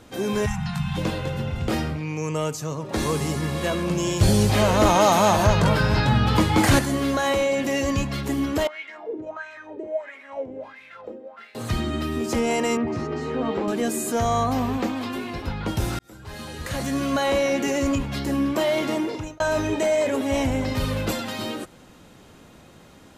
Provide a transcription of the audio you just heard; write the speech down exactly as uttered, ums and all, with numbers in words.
꿈에 무너져 버린답니다. 가든 말든 있든 말든 이제는 지쳐버렸어. 가든 말든 있든 말든 네 맘대로 해.